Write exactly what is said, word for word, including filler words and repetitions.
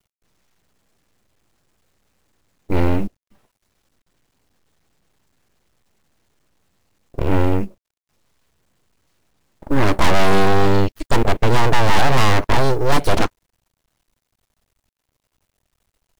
ừ, ừ. Đúng rồi, tại vì cái công việc thời gian ta lỡ là phải giá trị thật.